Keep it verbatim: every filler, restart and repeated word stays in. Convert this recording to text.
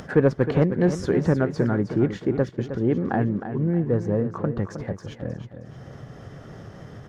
Für das Bekenntnis zur Internationalität steht das Bestreben, einen universellen Kontext herzustellen.